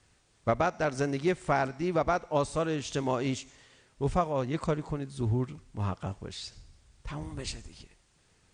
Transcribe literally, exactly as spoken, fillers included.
و بعد در زندگی فردی و بعد آثار اجتماعیش رفقا یه کاری کنید ظهور محقق بشه، تموم بشه دیگه.